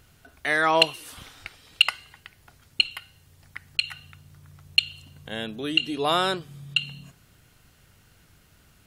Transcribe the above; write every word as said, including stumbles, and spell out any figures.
air off, and bleed the line.